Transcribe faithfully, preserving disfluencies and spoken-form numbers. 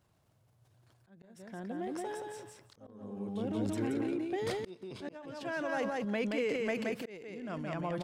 I guess kind of makes sense. sense. A little tiny bit. Like I was trying to like like make it make make it. You know me. I'm always